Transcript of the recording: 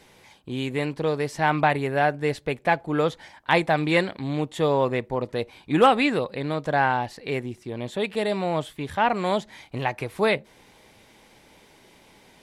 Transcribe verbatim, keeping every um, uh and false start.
Y dentro de esa variedad de espectáculos hay también mucho deporte. Y lo ha habido en otras ediciones. Hoy queremos fijarnos en la que fue